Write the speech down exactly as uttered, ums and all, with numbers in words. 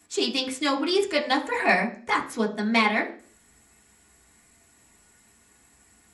She thinks nobody is good enough for her. That's what the matter.